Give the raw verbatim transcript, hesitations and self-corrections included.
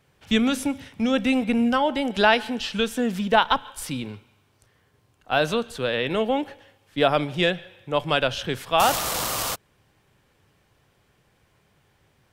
Wir müssen nur den, genau den gleichen Schlüssel wieder abziehen. Also zur Erinnerung, wir haben hier nochmal das Chiffrat.